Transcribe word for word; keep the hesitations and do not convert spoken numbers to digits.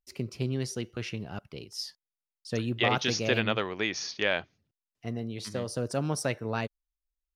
continuously pushing updates. So you yeah, bought he just the game, did another release, yeah, and then you're still mm-hmm. so it's almost like a live